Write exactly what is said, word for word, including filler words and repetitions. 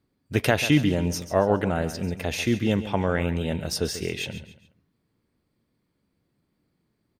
The Kashubians are organized in the Kashubian Pomeranian Association.